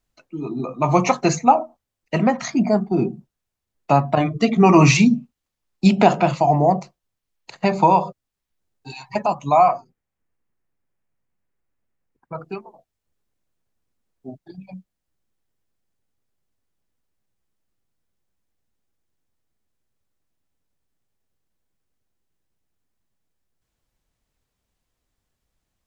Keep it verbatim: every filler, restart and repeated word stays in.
la, la voiture Tesla, elle m'intrigue un peu. T'as, t'as une technologie hyper performante, très forte. Et t'as de là, exactement.